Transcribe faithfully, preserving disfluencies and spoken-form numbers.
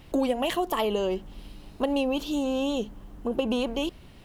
กูยังไม่เข้าใจเลยมันมีวิธีมึงไปบีฟดิ